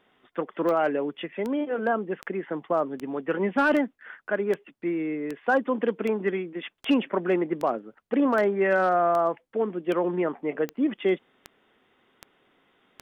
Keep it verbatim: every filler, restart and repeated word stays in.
structurale U C F M, le-am descris în planul de modernizare, care este pe site-ul întreprinderii, deci cinci probleme de bază. Prima e fondul de rulment negativ, ceea